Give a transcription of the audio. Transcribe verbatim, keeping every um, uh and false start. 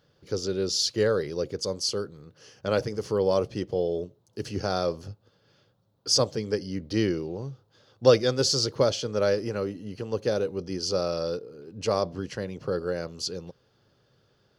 because it is scary, like it's uncertain. And I think that for a lot of people, if you have something that you do, like, and this is a question that I, you know, you can look at it with these uh, job retraining programs in